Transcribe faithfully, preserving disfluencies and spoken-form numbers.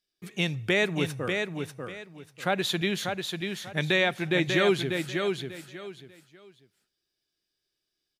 in bed with in her, bed with her, bed with her. Try to seduce, try to seduce, and day after day, Joseph, day Joseph, Joseph, Joseph.